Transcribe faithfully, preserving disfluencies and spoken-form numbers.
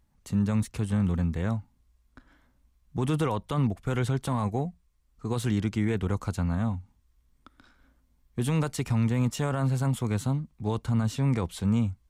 진정시켜주는 노래인데요. 모두들 어떤 목표를 설정하고 그것을 이루기 위해 노력하잖아요. 요즘같이 경쟁이 치열한 세상 속에선 무엇 하나 쉬운 게 없으니